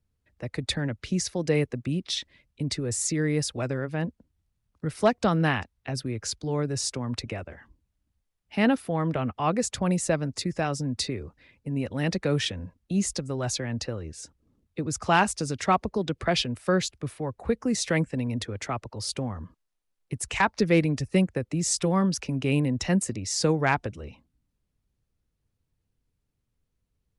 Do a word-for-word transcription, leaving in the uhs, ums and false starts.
that could turn a peaceful day at the beach into a serious weather event? Reflect on that as we explore this storm together. Hanna formed on August twenty-seventh, two thousand two, in the Atlantic Ocean, east of the Lesser Antilles. It was classed as a tropical depression first before quickly strengthening into a tropical storm. It's captivating to think that these storms can gain intensity so rapidly.